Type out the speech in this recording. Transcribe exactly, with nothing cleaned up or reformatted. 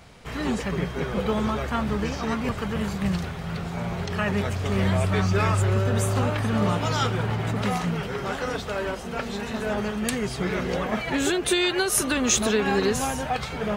Tabii burada olmaktan dolayı ama bir o kadar üzgünüm. Kaybettiklerimizden. Burada bir soykırım var. Çok üzgünüm. Kazalarında nereye söylüyor? Üzüntüyü nasıl dönüştürebiliriz?